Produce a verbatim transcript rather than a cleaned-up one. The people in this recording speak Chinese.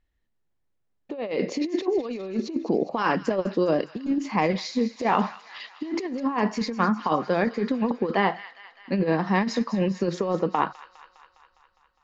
对，其实中国有一句古话叫做"因材施教"，因为这句话其实蛮好的，而且中国古代那个好像是孔子说的吧，